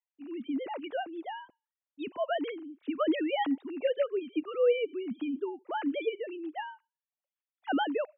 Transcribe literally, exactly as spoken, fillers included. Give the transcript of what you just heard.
무신을 하기도 합니다. 이 법안은 직원을 위한 종교적 의식으로의 문신도 포함될 예정입니다. 사마병